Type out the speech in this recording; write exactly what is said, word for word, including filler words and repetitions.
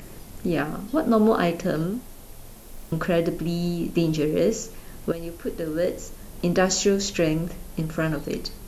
Yeah, what normal item incredibly dangerous when you put the words industrial strength in front of it?